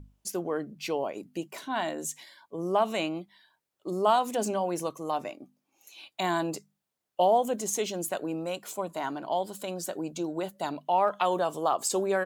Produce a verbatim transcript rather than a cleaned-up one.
the word joy, because loving, love doesn't always look loving. And all the decisions that we make for them and all the things that we do with them are out of love. So we are